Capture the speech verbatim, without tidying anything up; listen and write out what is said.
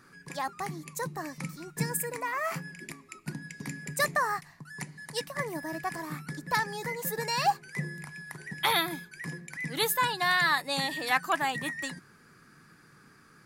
やっぱりちょっと緊張するな。ちょっとユキホに呼ばれたから一旦ミュートにするね。うるさいな。ねえ部屋来ないでって言って